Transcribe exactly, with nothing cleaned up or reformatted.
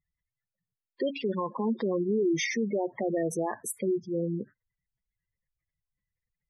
Toutes les rencontres ont lieu au Sugar Palaza Stadium.